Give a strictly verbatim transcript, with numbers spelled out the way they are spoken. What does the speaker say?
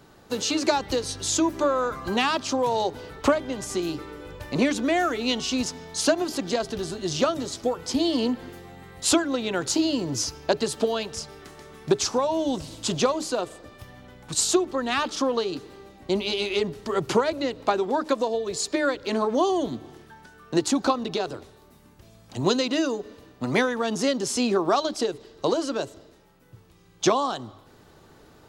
That she's got this supernatural pregnancy. And here's Mary, and she's, some have suggested as, as young as fourteen, certainly in her teens at this point, betrothed to Joseph, supernaturally in, in, in, pregnant by the work of the Holy Spirit in her womb. And the two come together. And when they do, when Mary runs in to see her relative, Elizabeth, John